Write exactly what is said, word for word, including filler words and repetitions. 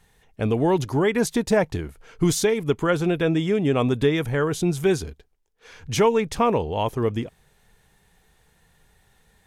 and the world's greatest detective who saved the President and the Union on the day of Harrison's visit. Jolie Tunnell, author of the